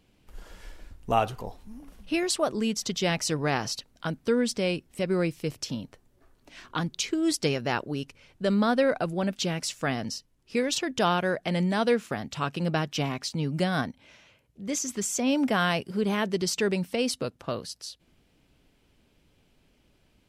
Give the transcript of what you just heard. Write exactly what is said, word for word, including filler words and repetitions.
Logical. Here's what leads to Jack's arrest on Thursday, February fifteenth. On Tuesday of that week, the mother of one of Jack's friends hears her daughter and another friend talking about Jack's new gun. This is the same guy who'd had the disturbing Facebook posts.